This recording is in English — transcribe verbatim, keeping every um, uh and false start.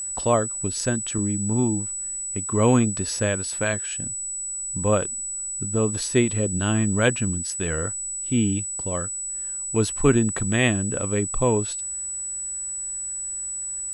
Clark was sent to remove a growing dissatisfaction. But, though the state had nine regiments there, he, Clark, was put in command of a post